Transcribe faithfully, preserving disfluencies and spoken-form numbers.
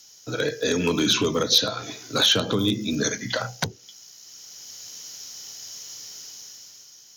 è uno dei suoi bracciali, lasciatogli in eredità.